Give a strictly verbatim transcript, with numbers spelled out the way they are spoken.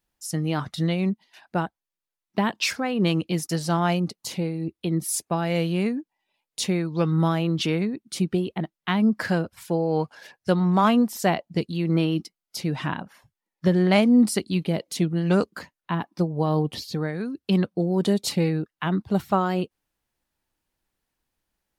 in the afternoon. But that training is designed to inspire you, to remind you, to be an anchor for the mindset that you need to have, the lens that you get to look at the world through in order to amplify